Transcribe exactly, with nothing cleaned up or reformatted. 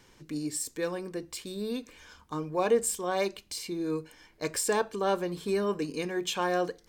Be spilling the tea on what it's like to accept, love, and heal the inner child